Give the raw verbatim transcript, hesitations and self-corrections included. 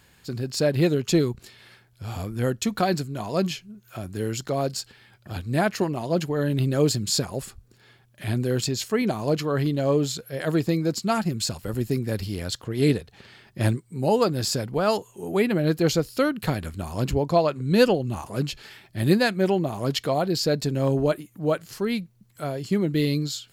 and had said hitherto, uh, there are two kinds of knowledge. Uh, there's God's uh, natural knowledge, wherein he knows himself, and there's his free knowledge, where he knows everything that's not himself, everything that he has created. And Molinus said, well, wait a minute, there's a third kind of knowledge. We'll call it middle knowledge. And in that middle knowledge, God is said to know what what free uh, human beings,